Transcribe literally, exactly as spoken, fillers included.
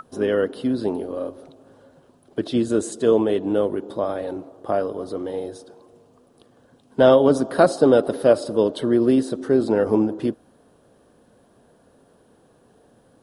they are accusing you of." But Jesus still made no reply, and Pilate was amazed. Now it was the custom at the festival to release a prisoner whom the people